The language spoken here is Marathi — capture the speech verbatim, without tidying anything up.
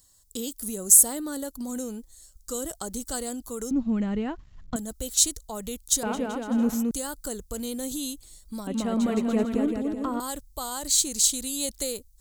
एक व्यवसाय मालक म्हणून कर अधिकाऱ्यांकडून होणाऱ्या अनपेक्षित ऑडिटच्या नुसत्या कल्पनेनंही माझ्या मणक्यातून आरपार शिरशिरी येते.